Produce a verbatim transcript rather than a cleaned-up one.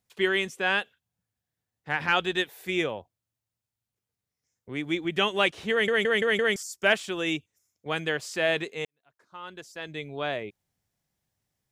experience that? How, how did it feel? We, we, we don't like hearing, hearing, hearing, hearing, hearing, especially when they're said in a condescending way.